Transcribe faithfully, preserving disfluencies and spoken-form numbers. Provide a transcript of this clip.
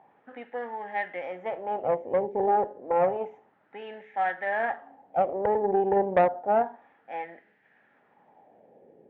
People who have the exact name as Lancelot Maurice Payne Father, Edmund William Barker, and